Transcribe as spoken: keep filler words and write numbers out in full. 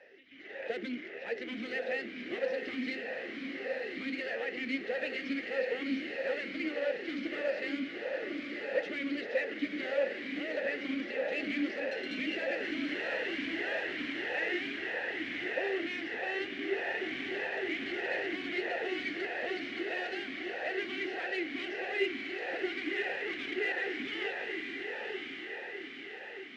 Turpin fights it on the left hand. Robertson comes in. Trying to get that right hand in. Turpin gets in the correspondence. Now they're putting on the rope just about us down. Which way will this championship go? All depends on Mister Gene Henderson. He's got it. Oh, here's fun. Everybody's running fast away.